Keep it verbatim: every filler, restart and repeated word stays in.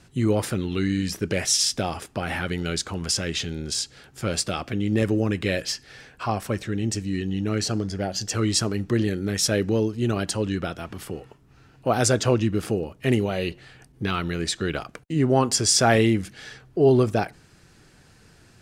you often lose the best stuff by having those conversations first up. And you never want to get halfway through an interview and you know someone's about to tell you something brilliant and they say, well, you know, I told you about that before. Or as I told you before, anyway, now I'm really screwed up. You want to save all of that